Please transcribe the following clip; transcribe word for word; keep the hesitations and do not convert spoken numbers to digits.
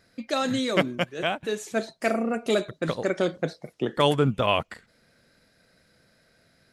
Ek kan nie jong, dit is verskriklik, verskriklik, verskriklik. Cold and dark.